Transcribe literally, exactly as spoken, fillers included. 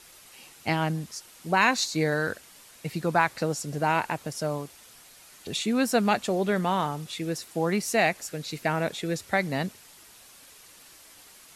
And last year, if you go back to listen to that episode, she was a much older mom. She was forty-six when she found out she was pregnant.